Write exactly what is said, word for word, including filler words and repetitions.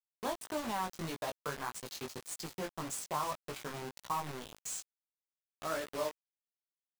Let's go now to New Bedford, Massachusetts, to hear from scallop fisherman Tom Meeks. All right, well,